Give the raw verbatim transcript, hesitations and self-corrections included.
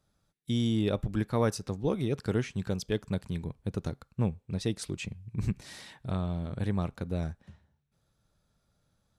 И опубликовать это в блоге — это, короче, не конспект на книгу. Это так, ну, на всякий случай. Ремарка, да.